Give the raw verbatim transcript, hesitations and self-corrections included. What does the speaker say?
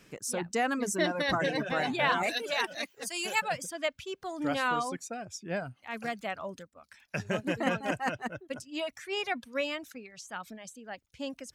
So yeah. denim is another part of your brand, yeah, right? Yeah. So you have a, so that people Dress know. For success, yeah. I read that older book. But you create a brand for yourself. And I see like pink is